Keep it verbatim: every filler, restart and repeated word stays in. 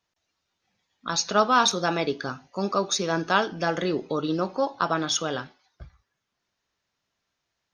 Es troba a Sud-amèrica: conca occidental del riu Orinoco a Veneçuela.